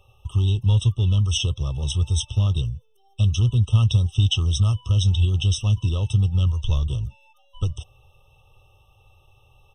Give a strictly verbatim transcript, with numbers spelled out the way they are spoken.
Create multiple membership levels with this plugin. And dripping content feature is not present here, just like the Ultimate Member plugin. But